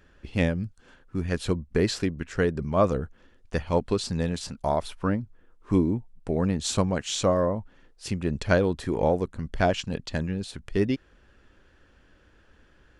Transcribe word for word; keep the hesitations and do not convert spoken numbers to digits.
Him who had so basely betrayed the mother, the helpless and innocent offspring, who, born in so much sorrow, seemed entitled to all the compassionate tenderness of pity?